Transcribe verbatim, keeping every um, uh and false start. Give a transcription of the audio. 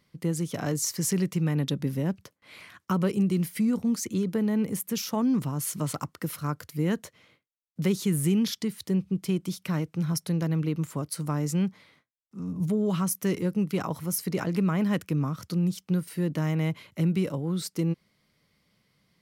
der sich als Facility Manager bewirbt. Aber in den Führungsebenen ist es schon was, was abgefragt wird. Welche sinnstiftenden Tätigkeiten hast du in deinem Leben vorzuweisen? Wo hast du irgendwie auch was für die Allgemeinheit gemacht und nicht nur für deine M B Os, den